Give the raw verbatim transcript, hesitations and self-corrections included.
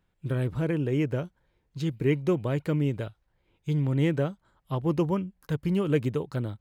ᱰᱨᱟᱭᱵᱷᱟᱨᱼᱮ ᱞᱟᱹᱭ ᱮᱫᱟ ᱡᱮ ᱵᱨᱮᱠ ᱫᱚ ᱵᱟᱭ ᱠᱟᱹᱢᱤᱭᱮᱫᱟ ᱾ ᱤᱧ ᱢᱚᱱᱮᱭᱮᱫᱟ ᱟᱵᱚ ᱫᱚᱵᱚᱱ ᱛᱟᱹᱯᱤᱧᱚᱜ ᱞᱟᱹᱜᱤᱫᱚᱜ ᱠᱟᱱᱟ ᱾